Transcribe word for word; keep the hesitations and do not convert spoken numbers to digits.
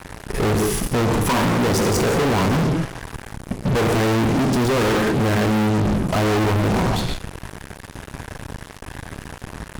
if well, fine, yes, that's step one. But if I eat dessert, then I will want more.